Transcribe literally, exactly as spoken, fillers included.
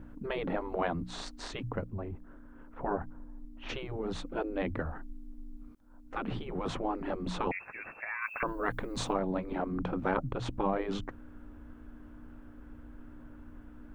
made him wince secretly, for she was a nigger. That he was one himself, from reconciling him to that despised